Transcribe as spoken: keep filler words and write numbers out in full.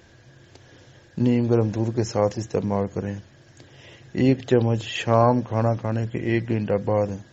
नीम गर्म दूध के साथ इस्तेमाल करें। एक चम्मच शाम खाना खाने के एक घंटा बाद